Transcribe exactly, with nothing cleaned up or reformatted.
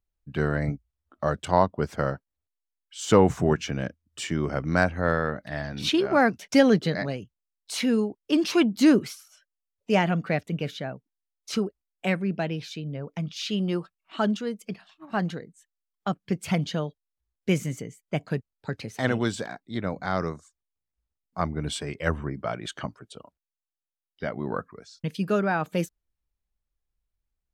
during our talk with her. So fortunate to have met her. And she uh, worked diligently and- to introduce the At Home Craft and Gift Show to everybody she knew. And she knew hundreds and hundreds of potential businesses that could participate. And it was, you know, out of, I'm going to say, everybody's comfort zone that we worked with. If you go to our Facebook